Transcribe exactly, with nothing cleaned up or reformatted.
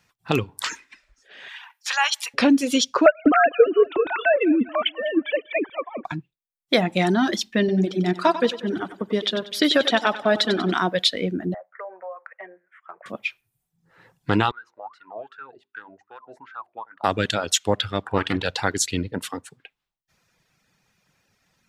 Hallo. Vielleicht können Sie sich kurz an. Ja, gerne. Ich bin Melina Kopp, ich bin approbierte Psychotherapeutin und arbeite eben in der Blomburg in Frankfurt. Mein Name ist Martin Molte, ich bin Sportwissenschaftler und arbeite als Sporttherapeut in der Tagesklinik in Frankfurt.